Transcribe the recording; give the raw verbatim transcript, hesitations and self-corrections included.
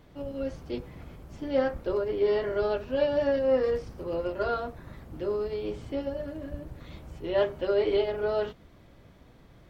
Святое Рождество, радуйся, святое Рождество.